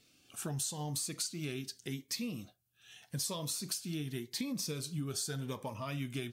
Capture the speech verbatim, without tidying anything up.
from Psalm sixty-eight eighteen. And Psalm sixty-eight eighteen says, you ascended up on high, you gave